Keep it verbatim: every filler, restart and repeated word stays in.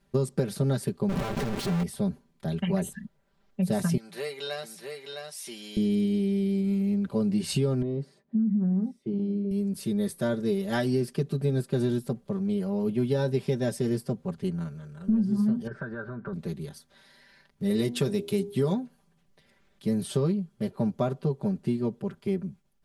dos personas se comparten quienes son, tal cual. Exacto. O sea, Exacto. sin reglas, sin reglas, sin condiciones, uh-huh. sin, sin estar de, ay, es que tú tienes que hacer esto por mí, o yo ya dejé de hacer esto por ti. No, no, no, uh-huh. esas, esas ya son tonterías. El hecho de que yo, quien soy, me comparto contigo porque